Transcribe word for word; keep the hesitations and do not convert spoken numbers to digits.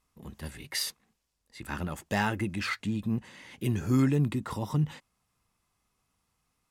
unterwegs. Sie waren auf Berge gestiegen, in Höhlen gekrochen,